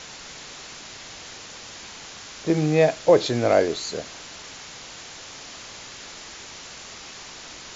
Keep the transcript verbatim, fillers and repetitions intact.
Ты мне очень нравишься.